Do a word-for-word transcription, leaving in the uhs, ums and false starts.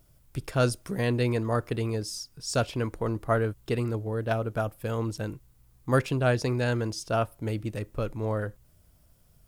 because branding and marketing is such an important part of getting the word out about films and merchandising them and stuff, maybe they put more